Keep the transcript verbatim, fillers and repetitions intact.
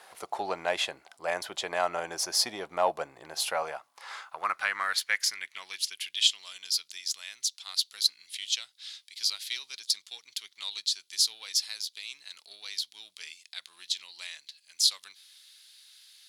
of the Kulin Nation, lands which are now known as the City of Melbourne in Australia. I want to pay my respects and acknowledge the traditional owners of these lands, past, present and future, because I feel that it's important to acknowledge that this always has been and always will be Aboriginal land and sovereign.